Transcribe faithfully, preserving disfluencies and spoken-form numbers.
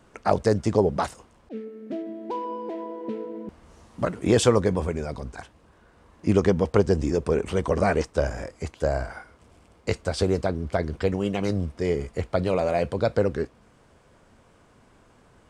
auténtico bombazo. Bueno, y eso es lo que hemos venido a contar. Y lo que hemos pretendido, pues, recordar esta, esta, esta serie tan, tan genuinamente española de la época, pero que